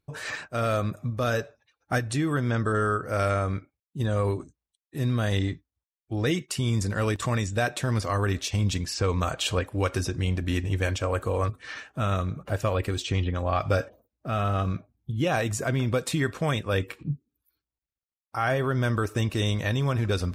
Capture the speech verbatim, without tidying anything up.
Um, but I do remember, um, you know, in my late teens and early twenties, that term was already changing so much. Like, what does it mean to be an evangelical? And, um, I felt like it was changing a lot, but, um, yeah, ex- I mean, but to your point, like, I remember thinking anyone who doesn't